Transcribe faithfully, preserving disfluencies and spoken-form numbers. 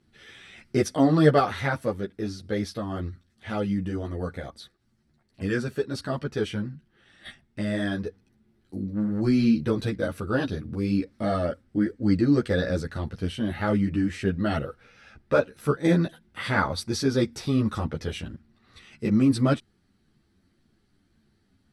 It's only about half of it is based on how you do on the workouts. It is a fitness competition, and we don't take that for granted. We uh, we we do look at it as a competition, and how you do should matter. But for in-house, this is a team competition. It means much